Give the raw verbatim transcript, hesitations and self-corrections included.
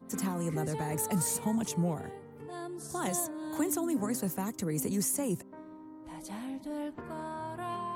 Italian leather bags, and so much more. Plus, Quince only works with factories that use safe